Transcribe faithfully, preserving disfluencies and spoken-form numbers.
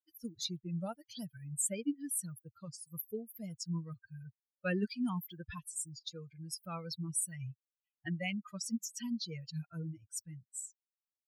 Rebecca thought she had been rather clever in saving herself the cost of a full fare to Morocco by looking after the Pattersons' children as far as Marseille, and then crossing to Tangier at her own expense.